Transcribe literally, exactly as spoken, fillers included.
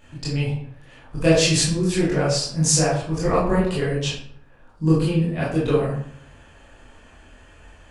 And to me, with that she smoothed her dress and sat with her upright carriage, looking at the door.